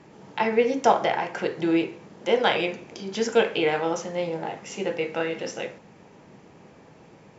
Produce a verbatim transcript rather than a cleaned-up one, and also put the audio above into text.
I really thought that I could do it then like you you just go to A-levels and then you like see the paper you just like